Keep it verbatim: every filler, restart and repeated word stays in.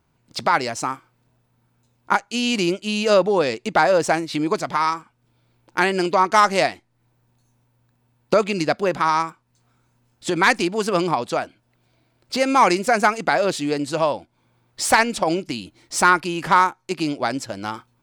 一百二十三。啊，一零一二买一百二十三，是毋是佫十趴？安尼两段加起来，都已经二十八趴。所以买底部是不是很好赚？今天茂林站上一百二十元之后，三重底三支卡已经完成了。